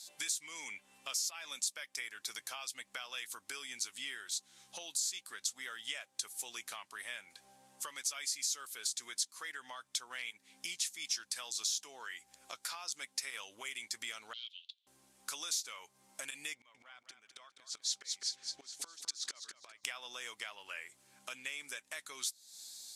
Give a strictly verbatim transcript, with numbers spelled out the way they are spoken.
This moon, a silent spectator to the cosmic ballet for billions of years, holds secrets we are yet to fully comprehend. From its icy surface to its crater-marked terrain, each feature tells a story, a cosmic tale waiting to be unraveled. Callisto, an enigma wrapped in the darkness of space, was first discovered by Galileo Galilei, a name that echoes